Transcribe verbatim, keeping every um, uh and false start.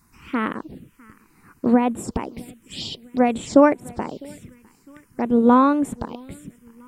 have red spikes, red short spikes, red long spikes,